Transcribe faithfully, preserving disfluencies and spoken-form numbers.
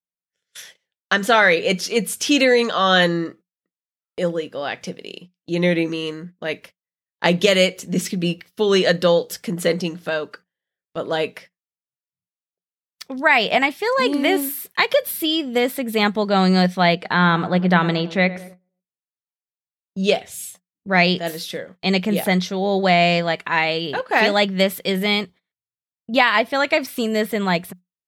I'm sorry. It's it's teetering on illegal activity. You know what I mean? Like, I get it. This could be fully adult consenting folk, but like, right. And I feel like mm. this. I could see this example going with like um like a dominatrix. Yes. Right. That is true. In a consensual yeah. way. Like, I okay. feel like this isn't. Yeah, I feel like I've seen this in like